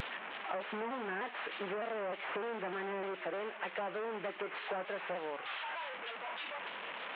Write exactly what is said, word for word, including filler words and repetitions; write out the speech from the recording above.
Els nounats ja reaccionen de manera diferent a cada un d'aquests quatre sabors.